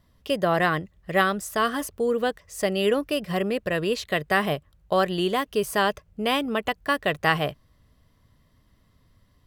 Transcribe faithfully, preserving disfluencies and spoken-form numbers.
के दौरान राम साहसपूर्वक सनेड़ों के घर में प्रवेश करता है और लीला के साथ नैन मटक्का करता है।